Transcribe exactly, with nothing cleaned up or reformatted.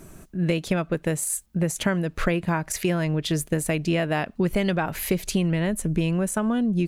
they came up with this this term, the praecox feeling, which is this idea that within about fifteen minutes of being with someone, you